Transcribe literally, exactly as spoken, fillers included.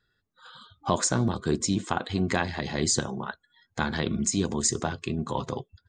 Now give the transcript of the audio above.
學生話佢知發興街係喺上環，但係唔知有冇小巴經嗰度。